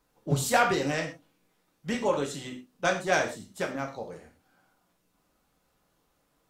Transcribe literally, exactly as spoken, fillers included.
有写明的，美国就是咱遮的是占领国的。